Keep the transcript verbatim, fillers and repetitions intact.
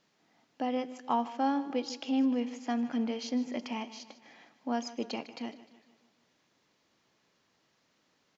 but its offer, which came with some conditions attached, was rejected.